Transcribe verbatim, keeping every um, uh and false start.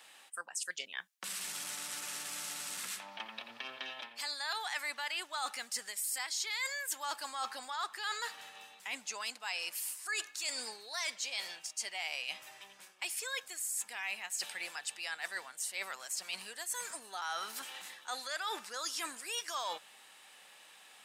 for West Virginia. Hello, everybody. Welcome to the sessions. Welcome, welcome, welcome. I'm joined by a freaking legend today. I feel like this guy has to pretty much be on everyone's favorite list. I mean, who doesn't love a little William Regal?